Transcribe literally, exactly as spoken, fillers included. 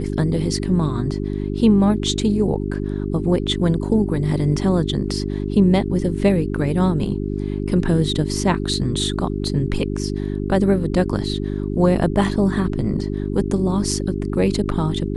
under his command, he marched to York, of which, when Colgrin had intelligence, he met with a very great army, composed of Saxons, Scots, and Picts, by the river Douglas, where a battle happened, with the loss of the greater part of